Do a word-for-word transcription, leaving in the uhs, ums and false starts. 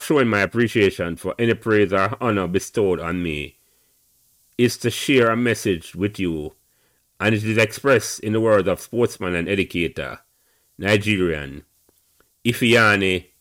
showing my appreciation for any praise or honor bestowed on me is to share a message with you, and it is expressed in the words of sportsman and educator, Nigerian Ifeanyi